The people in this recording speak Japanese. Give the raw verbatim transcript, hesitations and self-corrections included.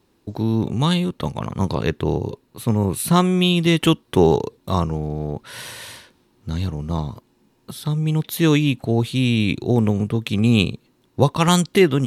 僕、前言ったんかななんか、えっと、その、酸味でちょっと、あの、なんやろうな、酸味の強いコーヒーを飲むときに、わからん程度に